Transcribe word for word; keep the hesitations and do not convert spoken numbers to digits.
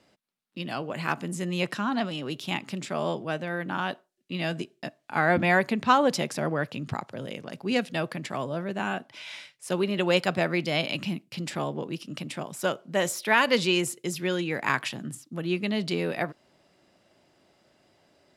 you know, what happens in the economy. We can't control whether or not, you know, the, uh, our American politics are working properly. Like, we have no control over that. So we need to wake up every day and can control what we can control. So the strategies is really your actions. What are you going to do every